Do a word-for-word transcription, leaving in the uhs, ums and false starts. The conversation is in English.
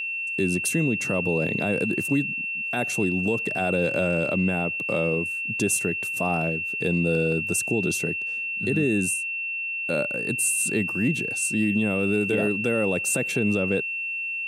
is extremely troubling. I, if we actually look at a, a, a map of District Five in the the school district, mm-hmm. it is uh, it's egregious. You, you know, there there, yeah. there are like sections of it